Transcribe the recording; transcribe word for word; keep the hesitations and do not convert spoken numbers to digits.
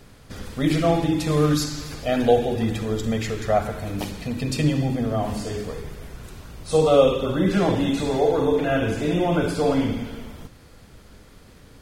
Regional detours and local detours to make sure traffic can, can continue moving around safely. So the, the regional detour, what we're looking at is anyone that's going